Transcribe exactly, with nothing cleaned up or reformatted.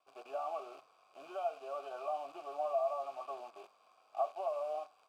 தெரியாமல் இந்திராதி தேவதை எல்லாம் வந்து பெருமாள் ஆராதனை மட்டும் உண்டு. அப்போ